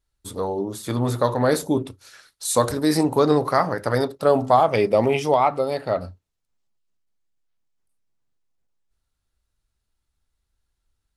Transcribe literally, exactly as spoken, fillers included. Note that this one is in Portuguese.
É o estilo musical que eu mais escuto. Só que de vez em quando no carro, aí tava indo trampar, velho, dá uma enjoada, né, cara?